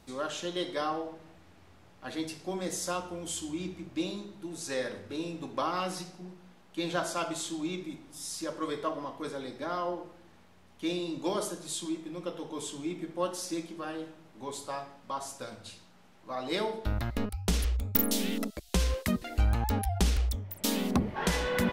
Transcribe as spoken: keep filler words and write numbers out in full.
Eu achei legal a gente começar com um sweep bem do zero, bem do básico. Quem já sabe sweep, se aproveitar alguma coisa legal. Quem gosta de sweep, nunca tocou sweep, pode ser que vai gostar bastante. Valeu!